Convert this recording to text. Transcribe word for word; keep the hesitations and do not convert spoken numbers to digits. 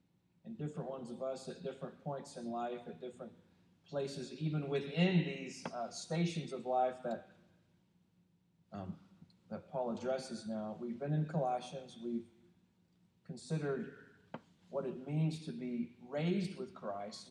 And different ones of us at different points in life, at different places, even within these uh, stations of life that, um, that Paul addresses now. We've been in Colossians. We've considered what it means to be raised with Christ.